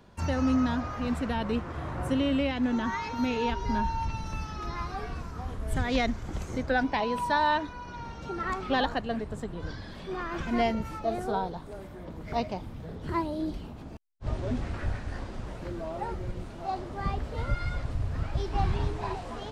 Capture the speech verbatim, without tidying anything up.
Filming na. Yun si Daddy. Si Lily ano na, may iyak na. So ayan, dito lang tayo sa lalakad lang dito sa gilid. And then that's Lala. Okay. Hi.